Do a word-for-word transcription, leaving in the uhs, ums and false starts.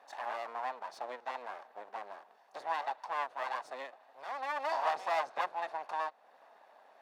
I remember, so we've done that, we've done that. Just wanted to clarify that, so you... No, no, no. West Side's definitely from Columbia.